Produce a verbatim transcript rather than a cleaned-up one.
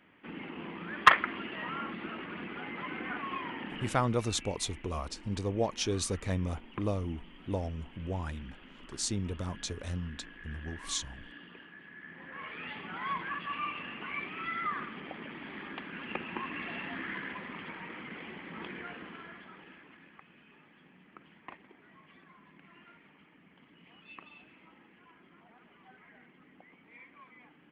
He found other spots of blood, and to the watchers there came a low, long whine that seemed about to end in the wolf song.